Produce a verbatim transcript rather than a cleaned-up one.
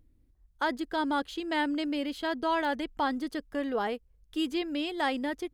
अज्ज कामाक्षी मैम ने मेरे शा दौड़ा दे पंज चक्कर लोआए की जे में लाइना च